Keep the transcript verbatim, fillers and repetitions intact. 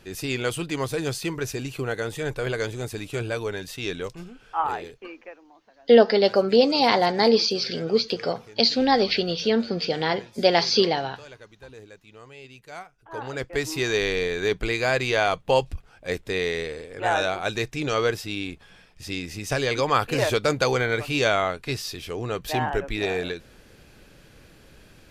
Sí, en los últimos años siempre se elige una canción, esta vez la canción que se eligió es Lago en el Cielo. Uh-huh. Ay, eh, sí, qué hermosa canción. Lo que le conviene al análisis lingüístico es una definición funcional de la sílaba. Todas las capitales de Latinoamérica, como una especie de, de plegaria pop, este, claro. nada, al destino, a ver si, si, si sale algo más, qué sé yo, tanta buena energía, qué sé yo, uno claro, siempre pide... Claro.